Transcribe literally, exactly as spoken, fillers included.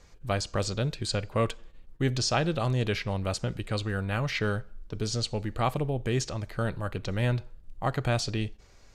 vice president, who said, quote, "We have decided on the additional investment because we are now sure the business will be profitable based on the current market demand, our capacity,